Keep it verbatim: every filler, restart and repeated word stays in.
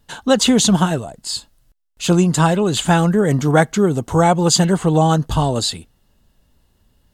Let's hear some highlights. Shaleen Title is founder and director of the Parabola Center for Law and Policy.